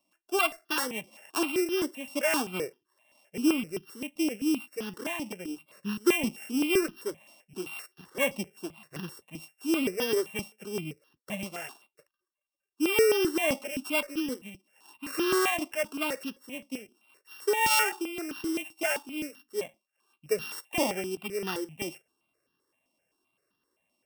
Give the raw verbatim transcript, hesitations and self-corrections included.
Господи, оживите сразу! Люди, цветы, листья, обрадовались, ждут, смеются, и схватятся, распустили волосы струи, поливать. «Ну-ка!» — кричат люди, «Жарко плачут цветы, сладким шелестят листья!» Да что вы не понимаете здесь?